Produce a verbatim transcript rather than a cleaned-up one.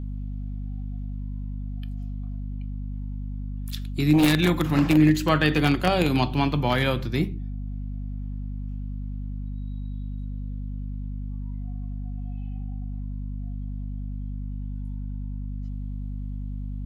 ఇది నియర్లీ ఒక twenty minutes పాటు అయితే కనుక మొత్తం అంతా బాయిల్ అవుతుంది.